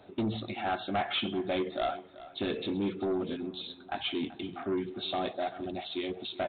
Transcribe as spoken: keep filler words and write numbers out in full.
instantly have some actionable data to, to move forward and actually improve the site there from an S E O perspective.